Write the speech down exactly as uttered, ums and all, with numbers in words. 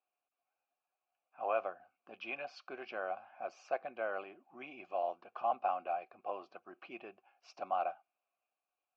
However, the genus Scuttigera has secondarily re-evolved a compound eye composed of repeated stemata.